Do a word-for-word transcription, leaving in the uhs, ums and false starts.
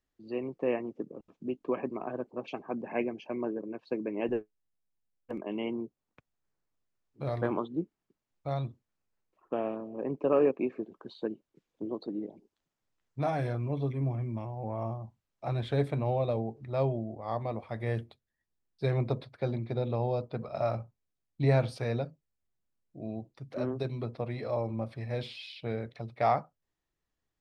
ازاي ان انت يعني تبقى في بيت واحد مع اهلك، ما تعرفش عن حد حاجه، مش همك غير نفسك، بني ادم اناني. انت فعلا. فاهم قصدي؟ فعلا. فانت رايك ايه في القصه دي، في النقطه دي يعني؟ لا، هي النقطة دي مهمة. هو أنا شايف إن هو لو لو عملوا حاجات زي ما أنت بتتكلم كده، اللي هو تبقى ليها رسالة امم. وبتتقدم بطريقة ما فيهاش كلكعة،